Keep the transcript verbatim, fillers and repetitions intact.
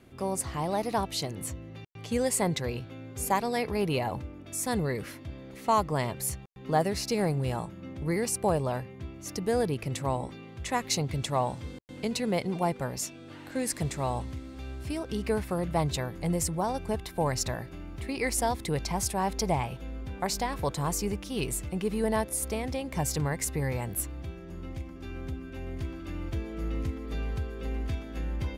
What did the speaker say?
Vehicle's highlighted options: keyless entry, satellite radio, sunroof, fog lamps, leather steering wheel, rear spoiler, stability control, traction control, intermittent wipers, cruise control. Feel eager for adventure in this well-equipped Forester. Treat yourself to a test drive today. Our staff will toss you the keys and give you an outstanding customer experience.